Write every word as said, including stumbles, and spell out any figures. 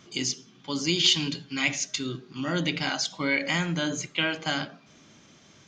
is positioned next to Merdeka Square and the Jakarta